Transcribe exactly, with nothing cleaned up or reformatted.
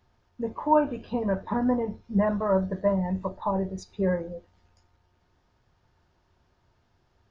McCoy became a permanent member of the band for part of this period.